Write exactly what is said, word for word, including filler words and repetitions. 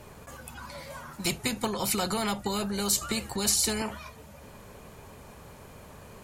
The people of Laguna Pueblo speak Western